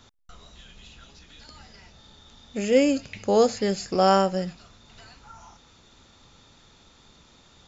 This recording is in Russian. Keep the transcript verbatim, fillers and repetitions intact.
жизнь после славы